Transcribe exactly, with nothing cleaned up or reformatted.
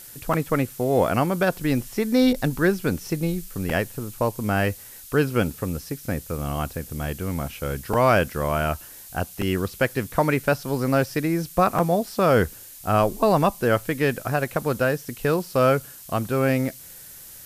twenty twenty-four, and I'm about to be in Sydney and Brisbane. Sydney from the eighth to the twelfth of May, Brisbane from the sixteenth to the nineteenth of May, doing my show Dryer Dryer at the respective comedy festivals in those cities. But I'm also, uh, while I'm up there, I figured I had a couple of days to kill, so I'm doing